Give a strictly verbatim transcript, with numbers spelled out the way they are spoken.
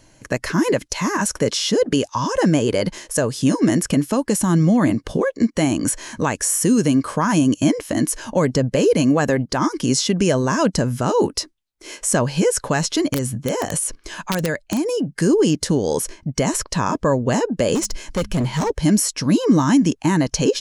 The kind of task that should be automated so humans can focus on more important things, like soothing crying infants or debating whether donkeys should be allowed to vote. So his question is this: are there any G U I tools, desktop or web-based, that can help him streamline the annotation